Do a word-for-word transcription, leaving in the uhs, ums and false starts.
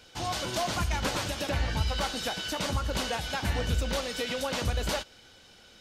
Tap on the mic, do that. That was just a warning to you when you better step.